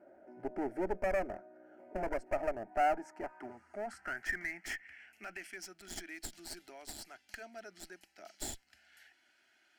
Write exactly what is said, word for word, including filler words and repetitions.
do P V do Paraná, uma das parlamentares que atuam constantemente na defesa dos direitos dos idosos na Câmara dos Deputados.